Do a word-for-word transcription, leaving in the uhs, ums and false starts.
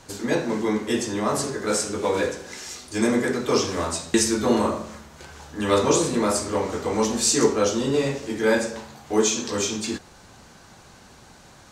инструмент, мы будем эти нюансы как раз и добавлять. Динамика — это тоже нюанс. Если дома невозможно заниматься громко, то можно все упражнения играть очень-очень тихо.